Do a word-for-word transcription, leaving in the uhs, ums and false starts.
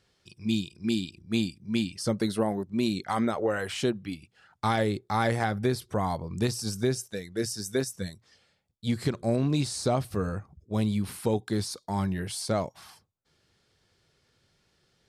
me, me, me, me. Something's wrong with me. I'm not where I should be. I I have this problem. This is this thing. This is this thing. You can only suffer when you focus on yourself.